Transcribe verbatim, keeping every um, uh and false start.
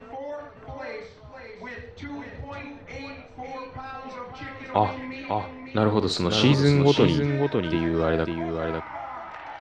fourth place with two point eight four pounds of chicken.あ、あ、なるほど。そのシーズンごとにっていうあれだっていうあれだ。